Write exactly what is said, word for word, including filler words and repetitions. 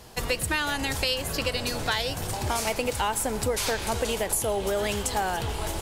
A big smile on their face to get a new bike. Um, I think it's awesome to work for a company that's so willing to